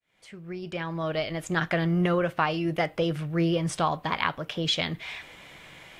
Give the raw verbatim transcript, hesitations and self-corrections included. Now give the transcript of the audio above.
to re-download it, and it's not going to notify you that they've reinstalled that application.